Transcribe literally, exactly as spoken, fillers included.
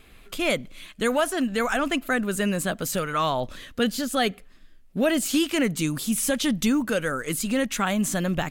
kid. There wasn't, there. I don't think Fred was in this episode at all, but it's just like, what is he going to do? He's such a do-gooder. Is he going to try and send him back